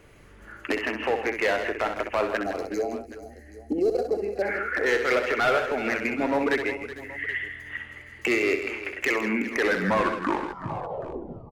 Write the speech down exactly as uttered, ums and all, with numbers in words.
ese enfoque que hace tanta falta en la región. Y otra cosita eh, relacionada con el mismo nombre que, que, que, lo, que lo enmarca.